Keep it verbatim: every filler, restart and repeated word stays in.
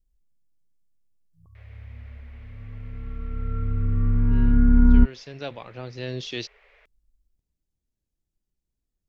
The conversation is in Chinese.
嗯，就是先在网上先学习。